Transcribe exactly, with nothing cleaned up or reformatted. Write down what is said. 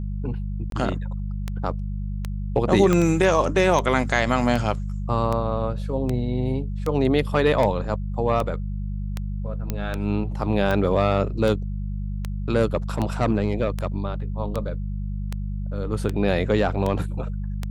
อืมดีครับครับปกติแล้วคุณได้ออกได้ออกกำลังกายบ้างไหมครับเอ่อช่วงนี้ช่วงนี้ไม่ค่อยได้ออกเลยครับเพราะว่าแบบพอทำงานทำงานแบบว่าเลิกเลิกกับค่ำๆอะไรเงี้ยก็กลับมาถึงห้องก็แบบเออรู้สึกเหนื่อยก็อยากนอน